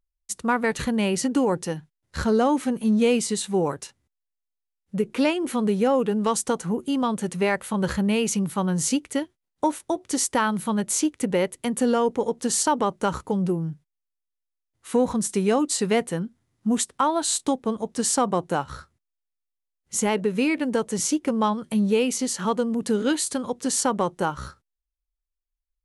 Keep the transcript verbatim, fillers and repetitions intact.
maar werd genezen door te geloven in Jezus' woord. De claim van de Joden was dat hoe iemand het werk van de genezing van een ziekte, of op te staan van het ziektebed en te lopen op de Sabbatdag kon doen. Volgens de Joodse wetten moest alles stoppen op de Sabbatdag. Zij beweerden dat de zieke man en Jezus hadden moeten rusten op de Sabbatdag.